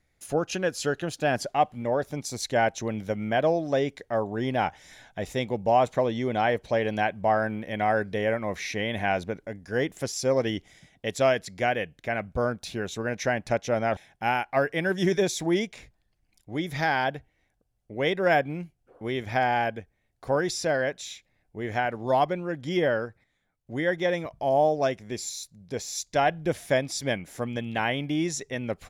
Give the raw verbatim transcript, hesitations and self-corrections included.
Fortunate circumstance up north in Saskatchewan, the Meadow Lake Arena. I think, well, Boz, probably you and I have played in that barn in our day. I don't know if Shane has, but a great facility. It's uh, it's gutted, kind of burnt here. So we're going to try and touch on that. Uh, our interview this week, we've had Wade Redden, we've had Corey Sarich, we've had Robin Regeer. We are getting all like this the stud defensemen from the nineties in the